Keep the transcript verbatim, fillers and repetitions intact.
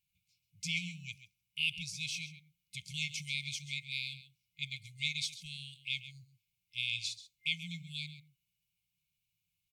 dealing with opposition to Clay Travis right now, and the greatest call ever is everyone